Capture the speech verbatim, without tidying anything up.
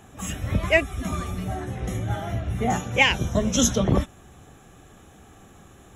Yeah. Yeah. I'm just done.